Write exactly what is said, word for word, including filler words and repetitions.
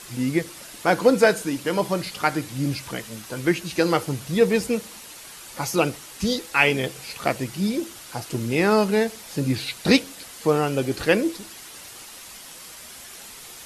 liege. Weil grundsätzlich, wenn wir von Strategien sprechen, dann möchte ich gerne mal von dir wissen, hast du dann die eine Strategie, hast du mehrere, sind die strikt voneinander getrennt?